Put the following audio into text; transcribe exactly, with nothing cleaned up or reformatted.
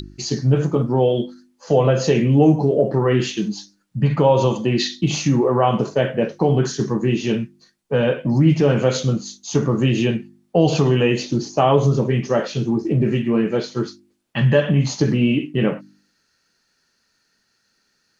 significant role for, let's say, local operations because of this issue around the fact that conduct supervision, uh, retail investments supervision also relates to thousands of interactions with individual investors. And that needs to be, you know,